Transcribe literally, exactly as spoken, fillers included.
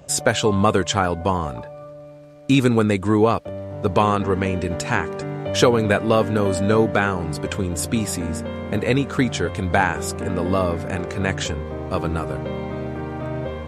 special mother-child bond. Even when they grew up, the bond remained intact, showing that love knows no bounds between species and any creature can bask in the love and connection of another.